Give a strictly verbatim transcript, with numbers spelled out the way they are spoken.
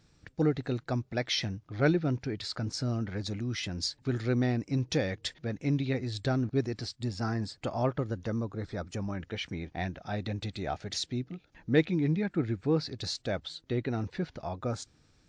political complexion relevant to its concerned resolutions will remain intact when India is done with its designs to alter the demography of Jammu and Kashmir and identity of its people, making India to reverse its steps taken on fifth of August